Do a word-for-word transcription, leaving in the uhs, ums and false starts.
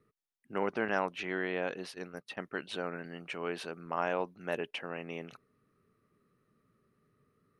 Northern Algeria is in the temperate zone and enjoys a mild Mediterranean climate.